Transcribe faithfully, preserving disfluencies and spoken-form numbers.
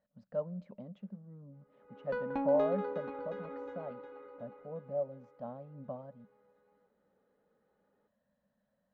was going to enter the room which had been barred from public sight by poor Bella's dying body.